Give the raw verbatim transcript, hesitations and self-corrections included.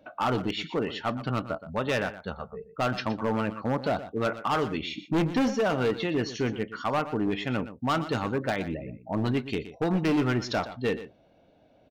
আরো বেশি করে সাবধানতা বজায় রাখতে হবে, কারণ সংক্রমণের ক্ষমতা এবার আরো বেশি। নির্দেশ দেওয়া হয়েছে রেস্টুরেন্টের খাবার পরিবেশনেও মানতে হবে গাইডলাইন। অন্যদিকে হোম ডেলিভারি স্টাফদের